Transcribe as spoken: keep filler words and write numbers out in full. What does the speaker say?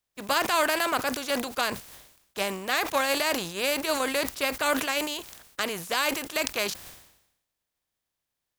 अजिबात आवडना म्हाका तुजें दुकान. केन्नाय पळयल्यार येद्यो व्हडल्यो चेकआउट लायनी आनी जाय तितले कॅश